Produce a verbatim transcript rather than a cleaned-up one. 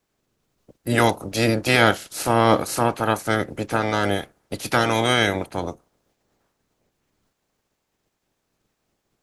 Yok, di- diğer sağ sağ tarafta bir tane hani iki tane oluyor ya yumurtalık.